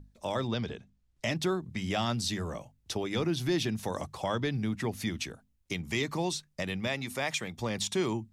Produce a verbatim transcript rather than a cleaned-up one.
are limited. Enter Beyond Zero, Toyota's vision for a carbon-neutral future. In vehicles and in manufacturing plants, too,